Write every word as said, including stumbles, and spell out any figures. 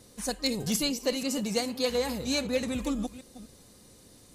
सकते हो, जिसे इस तरीके से डिजाइन किया गया है। ये बेड बिल्कुल